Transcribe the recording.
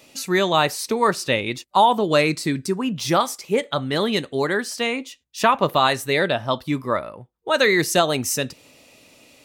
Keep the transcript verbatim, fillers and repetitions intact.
real-life store stage, all the way to did we just hit a million orders stage? Shopify's there to help you grow. Whether you're selling cent-